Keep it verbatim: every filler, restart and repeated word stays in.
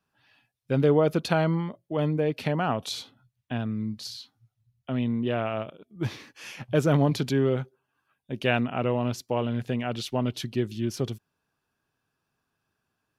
than they were at the time when they came out. And I mean, yeah, as I want to do, uh, again, I don't want to spoil anything. I just wanted to give you sort of